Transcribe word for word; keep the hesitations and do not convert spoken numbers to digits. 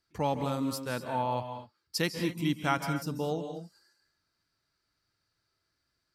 problems that are technically patentable.